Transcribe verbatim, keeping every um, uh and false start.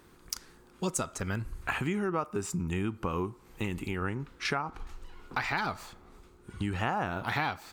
What's up, Timon? Have you heard about this new bow and earring shop? I have. You have? I have.